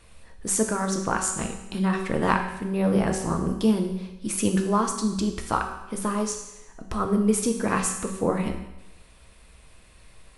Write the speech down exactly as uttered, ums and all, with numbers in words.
The cigars of last night, and after that, for nearly as long again, he seemed lost in deep thought, his eyes upon the misty grass before him.